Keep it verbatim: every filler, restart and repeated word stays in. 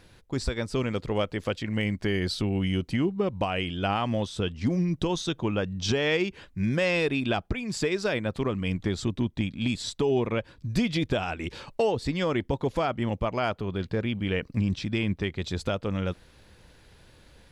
Questa canzone la trovate facilmente su YouTube, Bailamos Juntos con la J, Mary la princesa, e naturalmente su tutti gli store digitali. Oh signori, poco fa abbiamo parlato del terribile incidente che c'è stato nella